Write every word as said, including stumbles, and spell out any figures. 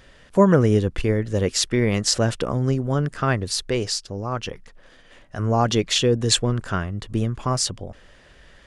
Formerly it appeared that experience left only one kind of space to logic, and logic showed this one kind to be impossible.